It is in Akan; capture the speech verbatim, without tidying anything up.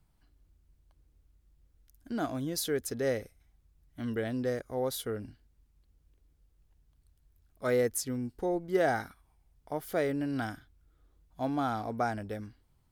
Na ɔnye soro te dɛ mbrɛndɛ ɔwɔ soro no. Ɔyɛ tirimpɔw bi a ɔfae no na ɔmaa ɔbaa ne dɛm.